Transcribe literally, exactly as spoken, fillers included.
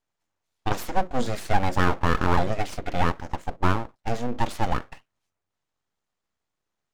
La seva posició més alta a la Lliga Xipriota de Futbol és un tercer lloc.